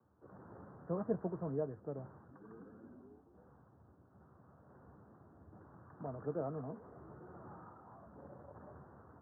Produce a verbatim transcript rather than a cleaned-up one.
Te voy a hacer focus a unidades, claro. Bueno, creo que gano, ¿no?